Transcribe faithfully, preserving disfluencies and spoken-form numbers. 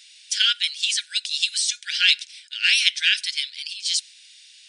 Toppin, he's a rookie. He was super hyped. I had drafted him, and he just